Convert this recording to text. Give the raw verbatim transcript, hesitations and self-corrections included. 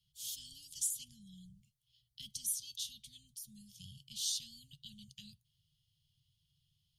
For the Sing-Along, a Disney children's movie is shown on an out